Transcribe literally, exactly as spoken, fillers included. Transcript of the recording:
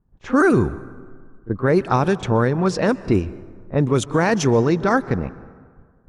True. The great auditorium was empty and was gradually darkening.